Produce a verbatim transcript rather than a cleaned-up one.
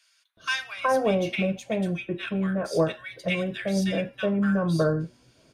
Highways may change between networks and retain their same numbers.